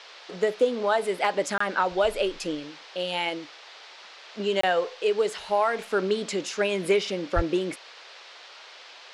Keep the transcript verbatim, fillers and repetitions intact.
the thing was, is at the time I was eighteen, and, you know, it was hard for me to transition from being